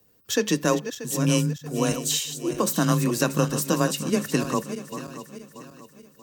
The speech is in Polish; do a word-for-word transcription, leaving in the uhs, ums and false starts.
Przeczytał Zmień płeć i postanowił zaprotestować jak tylko